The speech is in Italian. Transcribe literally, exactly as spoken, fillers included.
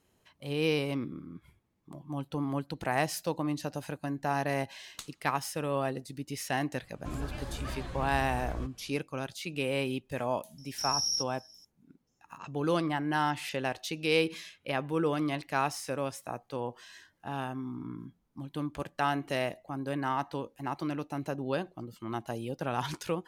e molto, molto presto ho cominciato a frequentare il Cassero L G B T Center, che nello specifico è un circolo arcigay, però di fatto è a Bologna nasce l'Arcigay e a Bologna il Cassero è stato um, molto importante quando è nato, è nato nell'ottantadue, quando sono nata io tra l'altro,